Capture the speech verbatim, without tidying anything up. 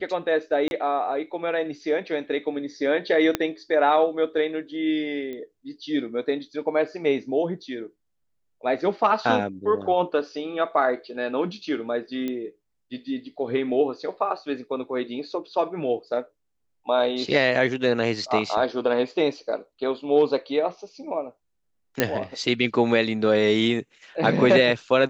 que acontece? Daí, aí, como eu era iniciante, eu entrei como iniciante, aí eu tenho que esperar o meu treino de, de tiro. Meu treino de tiro começa esse mês, morro e tiro. Mas eu faço ah, por boa. conta, assim, a parte, né? Não de tiro, mas de, de, de, de correr e morro, assim, eu faço de vez em quando corridinho, sobe, sobe e morro, sabe? Mas... Que é, ajuda na resistência. A, ajuda na resistência, cara. Porque os morros aqui, nossa senhora. Sei bem como é lindo aí. A coisa é fora,